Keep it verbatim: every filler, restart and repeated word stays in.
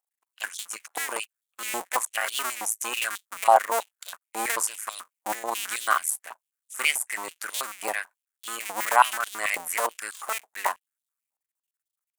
архитектурой и неповторимым стилем барокко Йозефа Мунгенаста, фресками Троггера и мраморной отделкой Хоппля.